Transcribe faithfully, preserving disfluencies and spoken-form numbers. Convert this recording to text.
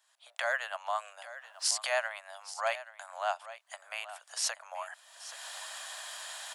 He darted among them, scattering them right and left, and made for the sycamore.